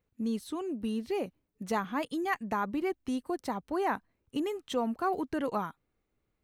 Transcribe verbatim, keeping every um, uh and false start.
ᱱᱤᱥᱩᱱ ᱵᱤᱨ ᱨᱮ ᱡᱟᱦᱟᱸᱭ ᱤᱧᱟᱹᱜ ᱫᱟᱹᱵᱤᱨᱮ ᱛᱤ ᱠᱚ ᱪᱟᱯᱚᱭᱟ ᱤᱧᱤᱧ ᱪᱚᱢᱠᱟᱣ ᱩᱛᱟᱹᱨᱚᱜᱼᱟ ᱾